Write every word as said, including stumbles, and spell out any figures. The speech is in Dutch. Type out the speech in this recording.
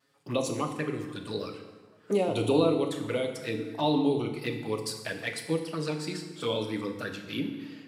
Omdat ze macht hebben over de dollar. Ja. De dollar wordt gebruikt in alle mogelijke import- en exporttransacties, zoals die van Tajidin.